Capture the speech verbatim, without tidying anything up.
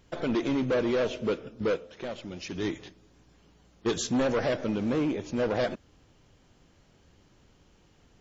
happened to anybody else but, but Councilman Shadid. It's never happened to me. It's never happened